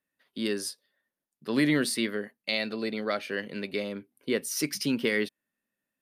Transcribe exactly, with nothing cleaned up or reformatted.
He is the leading receiver and the leading rusher in the game. He had sixteen carries